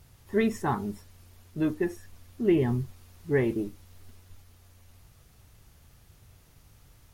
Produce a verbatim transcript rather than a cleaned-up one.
Three sons: Lucas, Liam, Brady.